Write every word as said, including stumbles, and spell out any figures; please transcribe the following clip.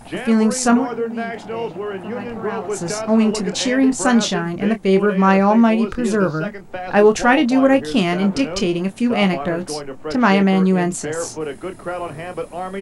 feeling somewhat paralysis owing to the cheering sunshine and the favor of my almighty preserver, I will try to do what I can in dictating a few anecdotes to my amanuensis.